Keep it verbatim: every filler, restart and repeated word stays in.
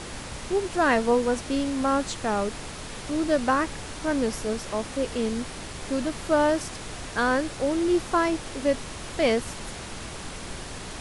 Hoopdriver was being marched out through the back premises of the inn to the first and only fight with fists